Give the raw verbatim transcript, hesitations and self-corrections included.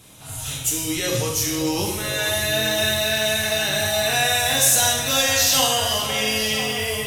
توی هجوم سنگای شامی